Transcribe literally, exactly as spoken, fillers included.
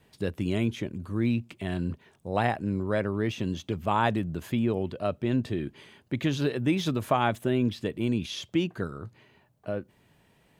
that the ancient Greek and Latin rhetoricians divided the field up into, because these are the five things that any speaker uh,